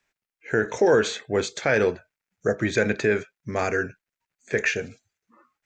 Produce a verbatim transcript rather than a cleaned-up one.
Her course was titled Representative Modern Fiction.